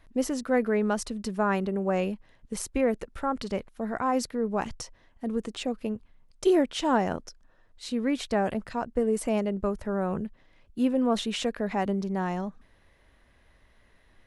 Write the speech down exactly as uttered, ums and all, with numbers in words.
Missus Gregory must have divined, in a way, the spirit that prompted it, for her eyes grew wet, and with a choking, "Dear child!" she reached out and caught Billy's hand in both her own, even while she shook her head in denial.